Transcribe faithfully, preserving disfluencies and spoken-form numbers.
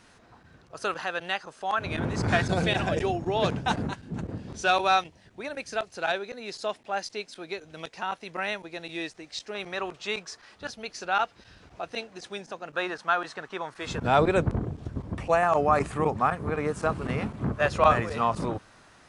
I sort of have a knack of finding them. In this case, I found it on your rod. So um, we're going to mix it up today. We're going to use soft plastics. We're getting the McCarthy brand. We're going to use the extreme metal jigs. Just mix it up. I think this wind's not going to beat us, mate. We're just going to keep on fishing. No, we're going to plough our way through it, mate. We're going to get something here. That's right. That is nice little